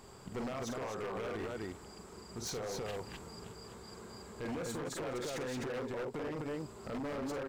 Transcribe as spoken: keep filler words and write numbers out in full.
the mouse guard already. So, so and this one's got a strange opening. I'm not